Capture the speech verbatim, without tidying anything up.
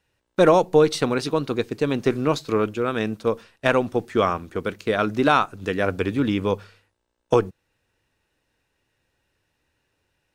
Però poi ci siamo resi conto che effettivamente il nostro ragionamento era un po' più ampio, perché al di là degli alberi di ulivo, oggi